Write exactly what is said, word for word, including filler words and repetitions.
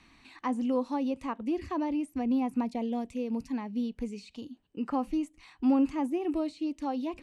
از لوح‌های تقدیر خبری است و نی از مجلات متنوع پزشکی. کافی است منتظر باشید تا یک